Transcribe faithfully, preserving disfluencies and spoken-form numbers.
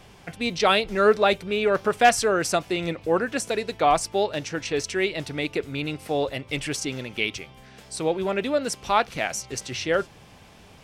have to be a giant nerd like me or a professor or something in order to study the gospel and church history and to make it meaningful and interesting and engaging. So what we want to do on this podcast is to share